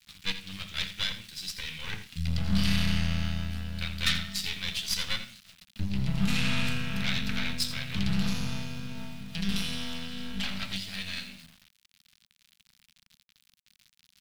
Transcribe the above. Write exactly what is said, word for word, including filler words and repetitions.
Am Welt nochmal gleich bleiben, das ist der E-Moll. Dann der C Major sieben. drei drei zwei null. Dann habe ich einen